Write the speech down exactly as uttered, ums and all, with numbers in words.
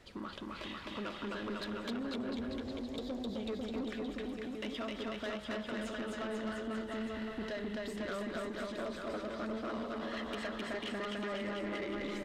Macht, macht, macht. Und auf einer ich hoffe, ich hoffe, ich hoffe, mit deinen Augen, ich sag, ich sag, ich sag,